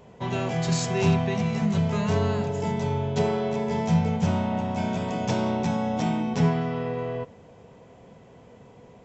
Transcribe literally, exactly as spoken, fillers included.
Up to sleep in the bath.